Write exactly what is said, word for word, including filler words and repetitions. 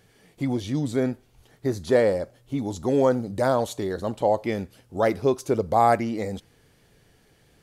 He was using his jab. He was going downstairs. I'm talking right hooks to the body and